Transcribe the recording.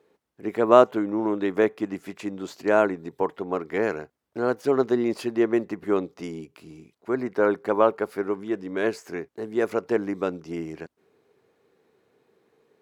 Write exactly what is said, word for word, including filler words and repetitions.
ricavato in uno dei vecchi edifici industriali di Porto Marghera, nella zona degli insediamenti più antichi, quelli tra il cavalcaferrovia di Mestre e via Fratelli Bandiera.